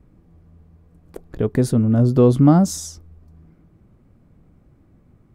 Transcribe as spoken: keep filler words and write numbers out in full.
Creo que son unas dos más.